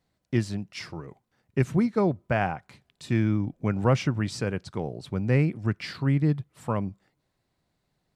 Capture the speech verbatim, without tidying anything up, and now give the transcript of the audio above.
isn't true. If we go back to when Russia reset its goals, when they retreated from